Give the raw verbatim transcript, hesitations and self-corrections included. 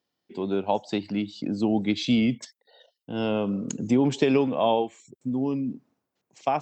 oder hauptsächlich so geschieht. Ähm, die Umstellung auf nun fast